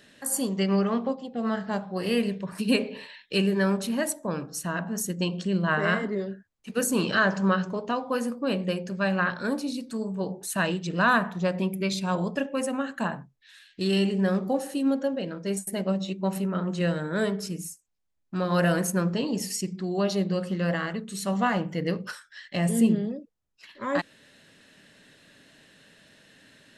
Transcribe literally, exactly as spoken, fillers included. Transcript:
Assim, demorou um pouquinho para marcar com ele, porque ele não te responde, sabe? Você tem que ir lá. Sério? Tipo assim, ah, tu marcou tal coisa com ele, daí tu vai lá, antes de tu vo- sair de lá, tu já tem que deixar outra coisa marcada. E ele não confirma também, não tem esse negócio de confirmar um dia antes, uma hora antes, não tem isso. Se tu agendou aquele horário, tu só vai, entendeu? É assim. Uhum. Ai,